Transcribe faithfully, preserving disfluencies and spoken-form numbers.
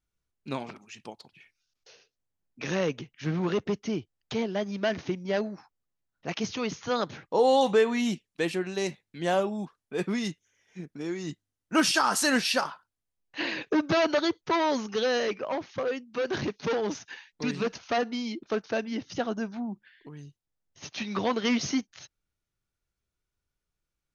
Non, j'avoue, j'ai pas entendu. Greg, je vais vous répéter. Quel animal fait miaou? La question est simple. Oh, ben oui, ben je l'ai. Miaou. Ben oui, ben oui. Le chat, c'est le chat. Bonne réponse, Greg. Enfin une bonne réponse. Toute oui. votre famille, votre famille est fière de vous. Oui. C'est une grande réussite.